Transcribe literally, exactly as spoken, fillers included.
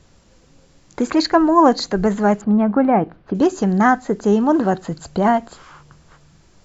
Ты слишком молод, чтобы звать меня гулять. Тебе семнадцать, а ему двадцать пять.